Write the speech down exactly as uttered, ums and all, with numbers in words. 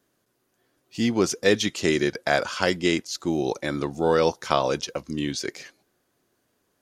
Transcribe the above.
He was educated at Highgate School and the Royal College of Music.